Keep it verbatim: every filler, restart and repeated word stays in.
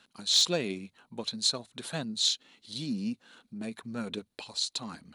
I slay, but in self-defense, ye make murder pastime.